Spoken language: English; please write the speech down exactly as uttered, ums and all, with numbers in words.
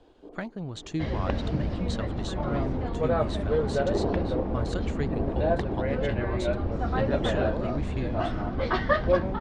Franklin was too wise to make himself disagreeable to his fellow citizens by such frequent calls upon their generosity, and absolutely refused.